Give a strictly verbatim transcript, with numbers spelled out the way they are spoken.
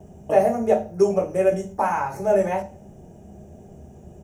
แต่ให้มันแบบดูเหมือนเนรมิตป่าขึ้นมาเลยไหม